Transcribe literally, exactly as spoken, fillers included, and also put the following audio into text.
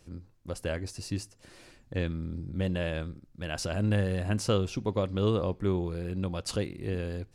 var stærkest til sidst. Øhm, men, øh, men altså, han, øh, han sad super godt med og blev øh, nummer tre øh,